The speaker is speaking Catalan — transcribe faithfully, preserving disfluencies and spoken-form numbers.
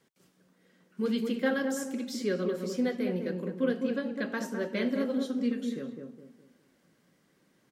Modificar l'adscripció de l'Oficina Tècnica Corporativa que passa a dependre de la Subdirecció.